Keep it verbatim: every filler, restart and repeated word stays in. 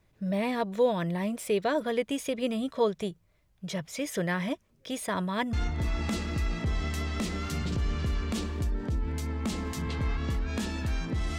मैं अब वो ऑनलाइन सेवा गलती से भी नहीं खोलती, जब से सुना है कि सामान